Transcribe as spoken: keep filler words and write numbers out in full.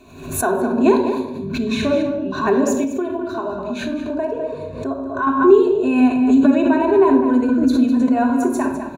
South India ভীষণ ভালো street food এবং খাওয়া ভীষণ উপকারী। তো আপনি এইভাবেই বানাবেন। আর উপরে দেখুন ঝুড়ি ভাজা দেওয়া হচ্ছে চা চা